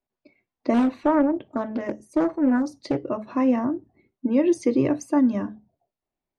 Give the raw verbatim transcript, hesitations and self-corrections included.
They are found on the southernmost tip of Haiyan, near the city of Sanya.